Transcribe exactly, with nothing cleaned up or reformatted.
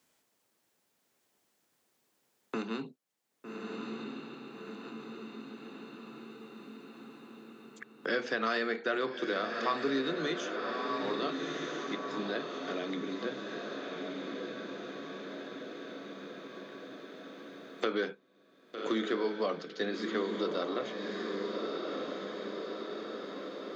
Hı hı. E, fena yemekler yoktur ya. Tandır yedin mi hiç? Orada. Gittiğinde herhangi birinde. Tabii. Kuyu kebabı vardır. Denizli kebabı da derler.